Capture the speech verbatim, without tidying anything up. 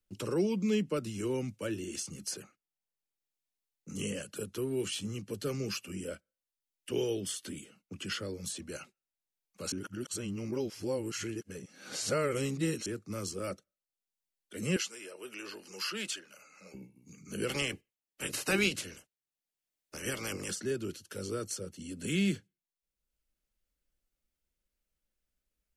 Трудный подъем по лестнице. «Нет, это вовсе не потому, что я толстый», — утешал он себя. «Последний не умрал в лавы шелепей. Сорок лет назад. Конечно, я выгляжу внушительно, ну, вернее, представительно. Наверное, мне следует отказаться от еды».